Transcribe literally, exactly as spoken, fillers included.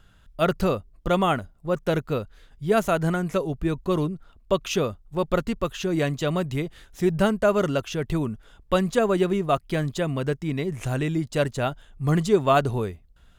अर्थ, प्रमाण व तर्क या साधनांचा उपयोग करून पक्ष व प्रतिपक्ष यांच्यामध्ये सिद्धांतावर लक्ष ठेवून पंचावयवी वाक्यांच्या मदतीने झालेली चर्चा म्हणजे वाद होय.